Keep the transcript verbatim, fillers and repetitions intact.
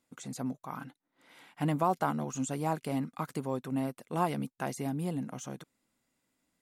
näkemyksensä mukaan. Hänen valtaannousunsa jälkeen aktivoituneet laajamittaisia mielenosoituksia